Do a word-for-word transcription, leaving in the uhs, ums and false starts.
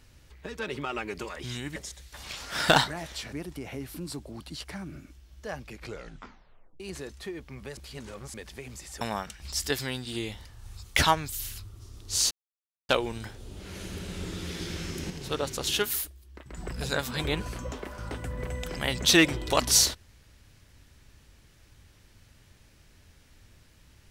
Hält er nicht mal lange durch. Ratchet werde dir helfen, so gut ich kann. Danke, Clank. Diese Typen wissen uns, mit wem sie so... Oh man, jetzt dürfen wir in die Kampfzone. So, dass das Schiff... Wir müssen einfach hingehen. Meine chilligen Bots.